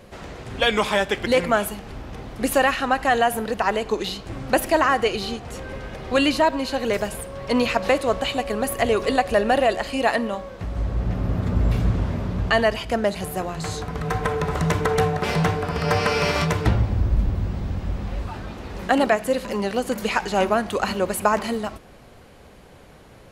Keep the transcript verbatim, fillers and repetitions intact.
لأنه حياتك بتهم. ليك مازن، بصراحة ما كان لازم رد عليك وإجي، بس كالعادة إجيت، واللي جابني شغلة بس إني حبيت أوضح لك المسألة وأقول لك للمرة الأخيرة إنه أنا رح كمل هالزواج. أنا بعترف إني غلطت بحق جايوانت وأهله، بس بعد هلأ